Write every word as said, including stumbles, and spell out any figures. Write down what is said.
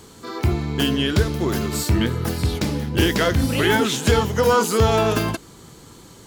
И нелепую смерть, и как прежде в глаза